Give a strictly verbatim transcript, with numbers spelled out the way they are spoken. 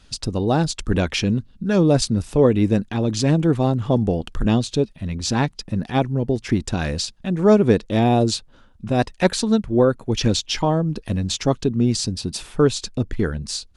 As to the last production, no less an authority than Alexander von Humboldt pronounced it an exact and admirable treatise, and wrote of it as that excellent work which has charmed and instructed me since its first appearance.